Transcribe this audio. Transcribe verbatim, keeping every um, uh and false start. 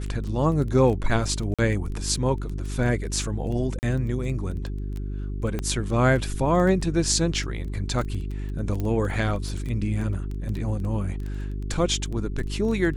had long ago passed away with the smoke of the faggots from Old and New England, but it survived far into this century in Kentucky and the lower halves of Indiana and Illinois, touched with a peculiar